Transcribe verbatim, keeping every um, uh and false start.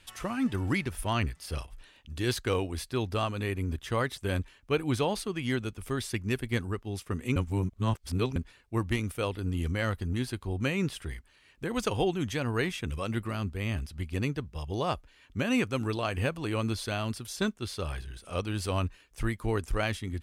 trying to redefine itself. Disco was still dominating the charts then, but it was also the year that the first significant ripples from England were being felt in the American musical mainstream. There was a whole new generation of underground bands beginning to bubble up. Many of them relied heavily on the sounds of synthesizers, others on three-chord thrashing